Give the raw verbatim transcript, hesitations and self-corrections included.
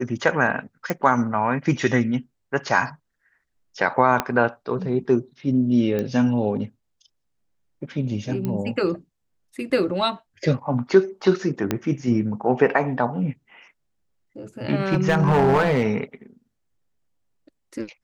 Tại vì chắc là khách quan mà nói phim truyền hình nhé, rất chán. Chả qua cái đợt tôi thấy từ cái phim gì ở Giang Hồ nhỉ, cái phim gì Giang Phim sinh Hồ, tử, sinh tử đúng không? chưa không, trước trước sinh tử cái phim gì mà có Việt Anh đóng nhỉ, phim, phim Giang Hồ Um, ấy.